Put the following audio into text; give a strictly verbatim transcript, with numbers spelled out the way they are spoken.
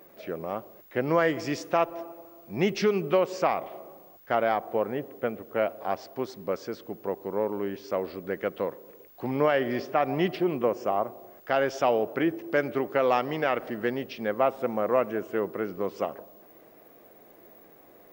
că nu a existat niciun dosar care a pornit pentru că a spus Băsescu procurorului sau judecător. Cum nu a existat niciun dosar care s-a oprit pentru că la mine ar fi venit cineva să mă roage să-i opresc dosarul.